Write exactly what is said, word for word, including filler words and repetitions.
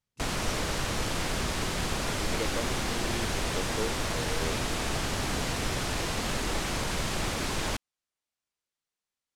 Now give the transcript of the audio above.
Pero estamos muy poco, eh,